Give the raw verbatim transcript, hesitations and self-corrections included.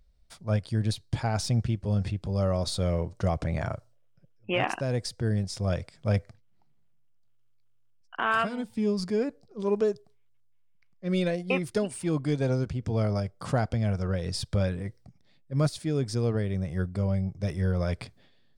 like you're just passing people and people are also dropping out. Yeah. What's that experience like? Like, um, kind of feels good a little bit. I mean, I, you don't feel good that other people are like crapping out of the race, but it, it must feel exhilarating that you're going, that you're like